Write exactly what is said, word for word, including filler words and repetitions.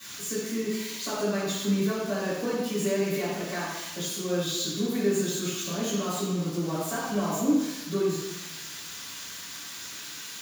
que está também disponível para quando quiser enviar para cá as suas dúvidas, as suas questões. O nosso número do WhatsApp nove um dois